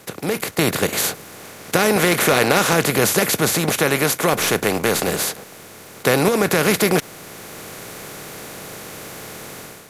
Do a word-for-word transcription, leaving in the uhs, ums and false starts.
Mick Dietrichs. Dein Weg für ein nachhaltiges sechs- bis siebenstelliges Dropshipping-Business. Denn nur mit der richtigen